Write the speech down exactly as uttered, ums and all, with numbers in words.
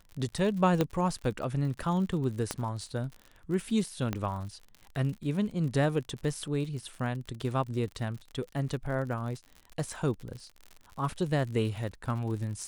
deterred by the prospect of an encounter with this monster, refused to advance, and even endeavored to persuade his friend to give up the attempt to enter paradise as hopeless, after that they had come within